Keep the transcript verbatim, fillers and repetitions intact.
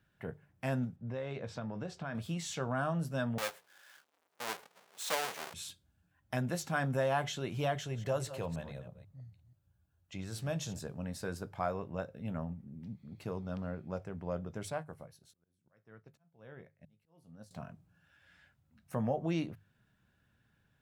and they assemble. This time he surrounds them with soldiers, and this time they actually he actually does kill many of them. Jesus mentions it when he says that Pilate let you know killed them or let their blood with their sacrifices. Right there at the temple area, and he kills them this time. From what we